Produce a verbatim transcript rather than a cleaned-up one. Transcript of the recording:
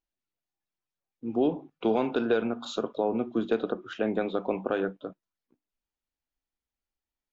Бу - туган телләрне кысрыклауны күздә тотып эшләнгән закон проекты.